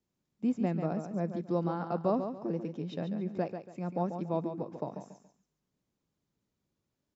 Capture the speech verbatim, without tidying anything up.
These members, who have diploma above qualification, reflect Singapore's evolving workforce.